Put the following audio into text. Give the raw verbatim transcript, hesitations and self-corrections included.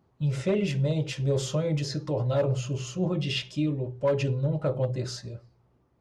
Infelizmente, meu sonho de se tornar um sussurro de esquilo pode nunca acontecer.